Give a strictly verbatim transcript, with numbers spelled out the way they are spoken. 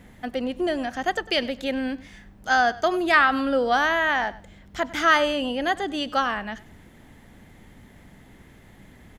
มันเป็นนิดนึงอะค่ะถ้าจะเปลี่ยนไปกินต้มยำหรือว่าผัดไทยอย่างงี้ก็น่าจะดีกว่านะ